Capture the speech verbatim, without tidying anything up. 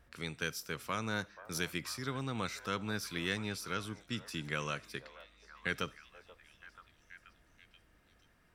Квинтет Стефана зафиксировано масштабное слияние сразу пяти галактик. Этот